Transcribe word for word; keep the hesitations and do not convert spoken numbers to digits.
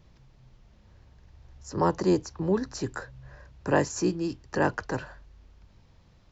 смотреть мультик про синий трактор